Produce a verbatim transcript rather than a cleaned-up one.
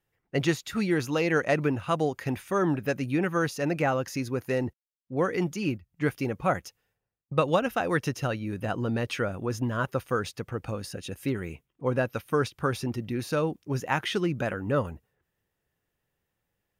And just two years later, Edwin Hubble confirmed that the universe and the galaxies within were indeed drifting apart. But what if I were to tell you that Lemaitre was not the first to propose such a theory, or that the first person to do so was actually better known?